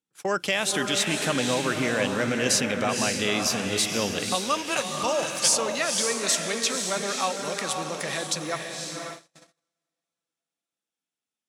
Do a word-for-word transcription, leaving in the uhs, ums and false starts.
forecast or just me coming over here and reminiscing about my days in this building? A little bit of both. So yeah, doing this winter weather outlook as we look ahead to the up